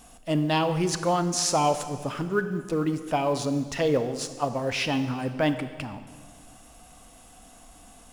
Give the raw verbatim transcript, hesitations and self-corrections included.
And now he's gone south with one hundred thirty thousand taels of our Shanghai bank account.